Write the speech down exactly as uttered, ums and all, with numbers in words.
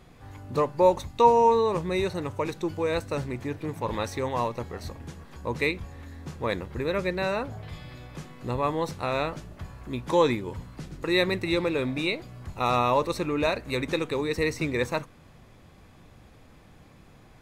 Dropbox, todos los medios en los cuales tú puedas transmitir tu información a otra persona. ¿Ok? Bueno, primero que nada, nos vamos a mi código. Previamente yo me lo envié a otro celular y ahorita lo que voy a hacer es ingresar